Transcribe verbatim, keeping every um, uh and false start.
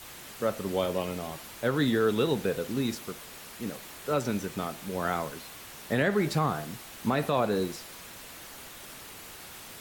Breath of the Wild on and off. Every year, a little bit, at least, for, you know, dozens, if not more hours. And every time, my thought is,